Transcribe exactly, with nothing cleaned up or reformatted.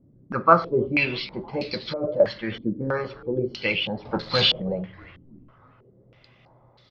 The bus was used to take the protesters to various police stations for questioning.